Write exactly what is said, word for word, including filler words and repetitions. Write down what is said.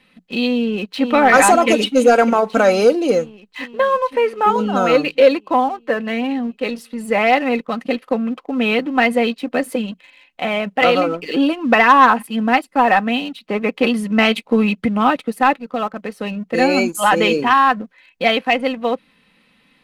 E, tipo, Mas será que eles fizeram mal para ele? Não, não fez mal, não. não. Ele, ele conta, né, o que eles fizeram, ele conta que ele ficou muito com medo, mas aí, tipo assim, é, para uhum. ele lembrar, assim, mais claramente, teve aqueles médicos hipnóticos, sabe, que coloca a pessoa em transe, sei, lá sei. deitado, e aí faz ele voltar